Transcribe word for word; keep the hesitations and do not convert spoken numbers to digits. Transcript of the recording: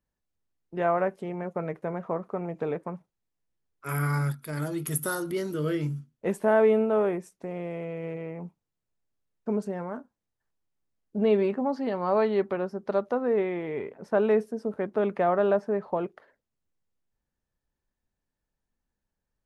Y ahora aquí me conecta mejor con mi teléfono. Ah, caray, ¿qué estabas viendo, hoy? Estaba viendo este, ¿cómo se llama? Ni vi cómo se llamaba, oye, pero se trata de, sale este sujeto, el que ahora la hace de Hulk.